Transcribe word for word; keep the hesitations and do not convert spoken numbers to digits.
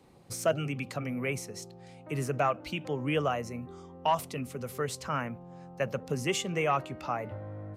suddenly becoming racist. It is about people realizing, often for the first time, that the position they occupied